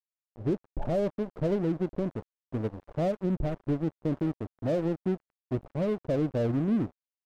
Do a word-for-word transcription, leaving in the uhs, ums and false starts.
This powerful color laser printer delivers high impact visual printing for small work groups with higher colors already used.